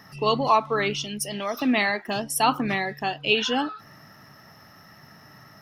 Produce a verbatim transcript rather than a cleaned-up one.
global operations in North America, South America, Asia,